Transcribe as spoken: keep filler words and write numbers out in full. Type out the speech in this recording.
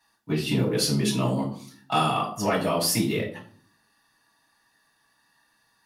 which, you know, that's a misnomer. Uh, so like y'all see that.